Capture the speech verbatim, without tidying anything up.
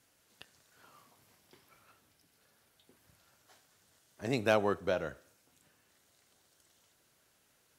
I think that worked better.